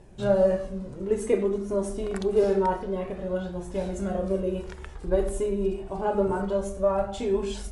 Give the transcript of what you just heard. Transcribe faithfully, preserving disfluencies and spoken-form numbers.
že v blízkej budúcnosti budeme mať nejaké príležitosti, aby sme robili veci ohľadom manželstva, či už s